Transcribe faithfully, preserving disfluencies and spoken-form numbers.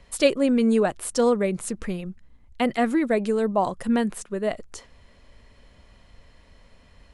Stately minuet still reigned supreme, and every regular ball commenced with it.